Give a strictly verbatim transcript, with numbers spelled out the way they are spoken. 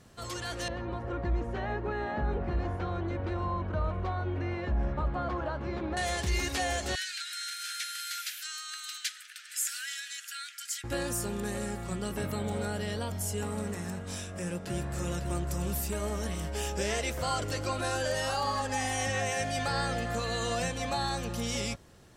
Paura del mostro che mi segue anche nei sogni più profondi. Ho paura di me, di te. Sai, ogni tanto ci penso a me quando avevamo una relazione. Ero piccola quanto un fiore, eri forte come un leone. E mi manco, e mi manchi.